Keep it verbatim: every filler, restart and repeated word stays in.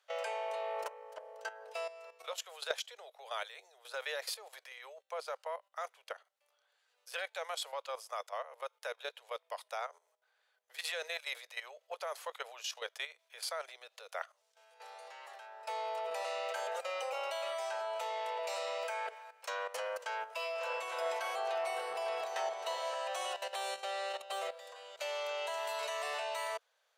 Lorsque vous achetez nos cours en ligne, vous avez accès aux vidéos pas à pas en tout temps. Directement sur votre ordinateur, votre tablette ou votre portable, visionnez les vidéos autant de fois que vous le souhaitez et sans limite de temps.